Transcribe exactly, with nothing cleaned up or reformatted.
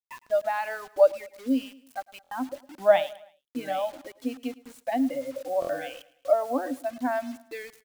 no matter what you're doing, something happens. Right. You know, the kid gets suspended or right. or worse. Sometimes there's